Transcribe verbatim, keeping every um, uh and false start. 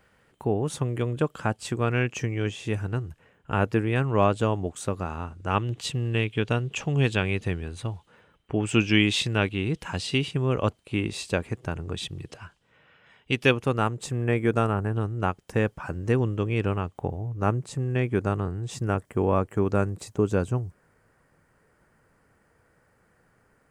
고 성경적 가치관을 중요시하는 아드리안 라저 목사가 남침례교단 총회장이 되면서 보수주의 신학이 다시 힘을 얻기 시작했다는 것입니다. 이때부터 남침례교단 안에는 낙태 반대 운동이 일어났고 남침례교단은 신학교와 교단 지도자 중